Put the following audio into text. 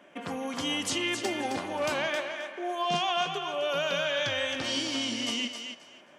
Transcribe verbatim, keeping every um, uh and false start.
不一去不回，我对你